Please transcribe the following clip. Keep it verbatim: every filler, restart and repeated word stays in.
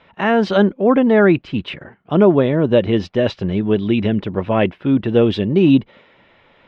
As an ordinary teacher, unaware that his destiny would lead him to provide food to those in need,